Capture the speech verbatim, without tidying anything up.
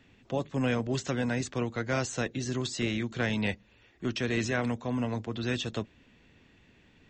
Potpuno je obustavljena isporuka gasa iz Rusije i Ukrajine. Jučer je iz javnog komunalnog poduzeća to